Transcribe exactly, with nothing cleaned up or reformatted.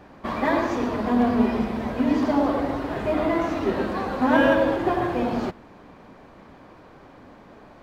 男子型の部優勝セルラシク川上美咲選手。